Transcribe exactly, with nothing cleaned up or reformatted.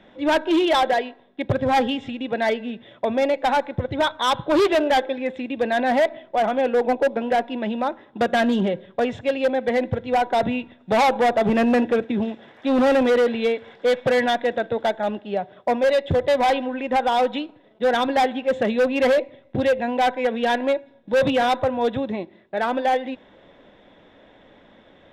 प्रतिभा की ही याद आई कि प्रतिभा ही सीढ़ी बनाएगी, और मैंने कहा कि प्रतिभा आपको ही गंगा के लिए सीढ़ी बनाना है और हमें लोगों को गंगा की महिमा बतानी है। और इसके लिए मैं बहन प्रतिभा का भी बहुत बहुत अभिनंदन करती हूँ कि उन्होंने मेरे लिए एक प्रेरणा के तत्व का काम किया। और मेरे छोटे भाई मुरलीधर राव जी जो रामलाल जी के सहयोगी रहे पूरे गंगा के अभियान में, वो भी यहाँ पर मौजूद हैं। रामलाल जी